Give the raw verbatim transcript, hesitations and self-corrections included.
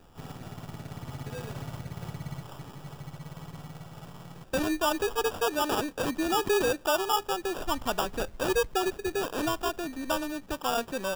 এবং জানতে সদস্য জানান এই জেলা জুড়ে করোনা আক্রান্তের সংখ্যা বাড়ছে। এই পরিস্থিতিতে এলাকাকে জীবাণুমুক্ত করার জন্য